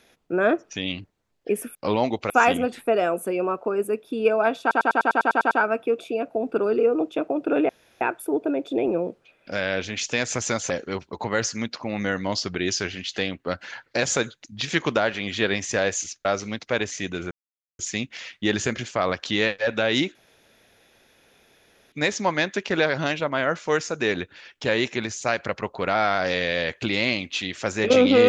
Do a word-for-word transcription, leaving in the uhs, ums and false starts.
né? Sim. Isso a longo prazo faz uma diferença. E uma coisa que eu achava, achava que eu tinha controle, eu não tinha controle absolutamente nenhum. É, a gente tem essa sensação. Eu, eu converso muito com o meu irmão sobre isso. A gente tem essa dificuldade em gerenciar esses prazos muito parecidas, assim. E ele sempre fala que é, é daí, nesse momento, é que ele arranja a maior força dele. Que é aí que ele sai para procurar é, cliente, fazer uhum. dinheiro.